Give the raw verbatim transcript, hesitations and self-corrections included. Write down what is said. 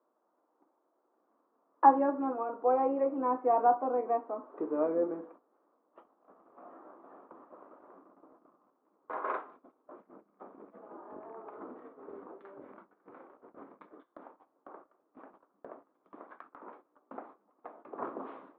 Adiós, mi amor. Voy a ir al gimnasio. Al rato regreso. Que te vaya bien.